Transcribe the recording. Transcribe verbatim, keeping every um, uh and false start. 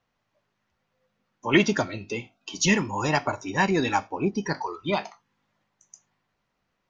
Políticamente, Guillermo era partidario de la política colonial.